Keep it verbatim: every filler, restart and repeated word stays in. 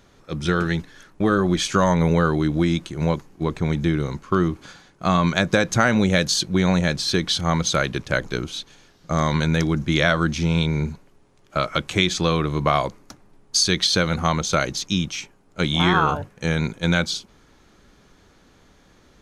observing where are we strong and where are we weak and what, what can we do to improve. Um, at that time, we had we only had six homicide detectives, um, and they would be averaging a, a caseload of about six, seven homicides each a year, wow. and and that's